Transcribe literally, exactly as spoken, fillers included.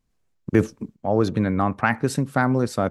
we've always been a non-practicing family, so I